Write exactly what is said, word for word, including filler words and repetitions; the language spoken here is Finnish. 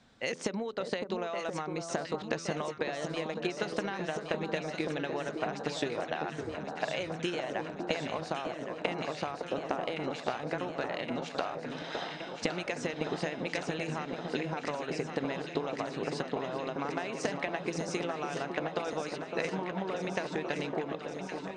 Et se muutos ei tule olemaan missään suhteessa nopea ja mielenkiintoista nähdä, että miten me kymmenen vuoden päästä syödään. En tiedä, en osaa, en osaa tota, ennustaa, enkä rupea ennustaa. Ja mikä se, niin se, mikä se lihan, lihan rooli sitten meille tulevaisuudessa tulee olemaan. Mä itse ehkä näkisin sillä lailla, että mä toivoisin, ei mulla, mulla ei mitään syytä niin kuin